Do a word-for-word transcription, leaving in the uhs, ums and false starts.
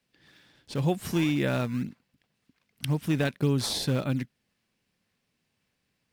So hopefully, um, hopefully that goes uh, under